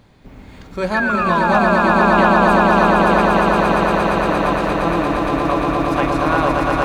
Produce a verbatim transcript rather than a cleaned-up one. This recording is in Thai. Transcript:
คือถ้ามึงมองว่ามันเป็นอย่างมึงลองคิดว่ามึงเอาใส่ข้าว